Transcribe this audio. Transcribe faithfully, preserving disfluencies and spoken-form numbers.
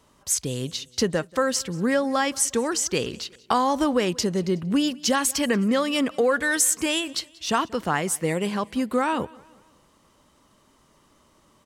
stage to the first real-life store stage, all the way to the did we just hit a million orders stage. Shopify's there to help you grow.